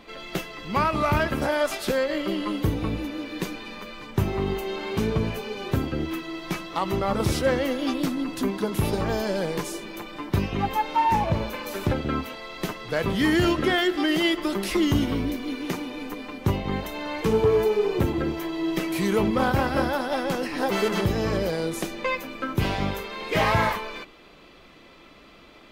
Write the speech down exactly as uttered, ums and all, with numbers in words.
My life has changed. I'm not ashamed to confess that you gave me the key, key to my happiness.